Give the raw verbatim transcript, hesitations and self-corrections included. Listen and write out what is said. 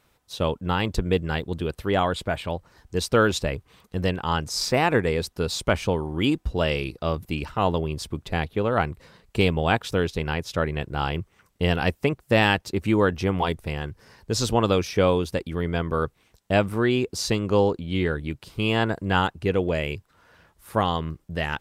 So nine to midnight, we'll do a three-hour special this Thursday. And then on Saturday is the special replay of the Halloween Spooktacular on K M O X Thursday night starting at nine. And I think that if you are a Jim White fan, this is one of those shows that you remember every single year. You cannot get away from that